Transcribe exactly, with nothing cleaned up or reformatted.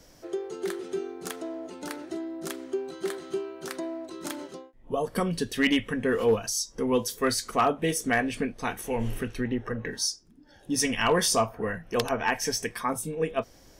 Welcome to three D Printer O S, the world's first cloud-based management platform for three D printers. Using our software, you'll have access to constantly up